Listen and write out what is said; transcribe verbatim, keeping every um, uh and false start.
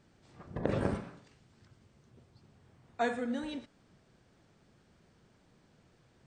Over a million